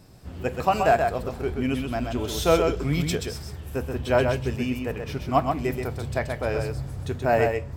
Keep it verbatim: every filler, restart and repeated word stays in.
The conduct of the municipal manager was so egregious that the judge believed that it should not be left up to taxpayers to pay